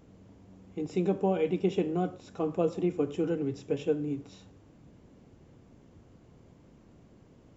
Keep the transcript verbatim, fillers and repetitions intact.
in Singapore education not compulsory for children with special needs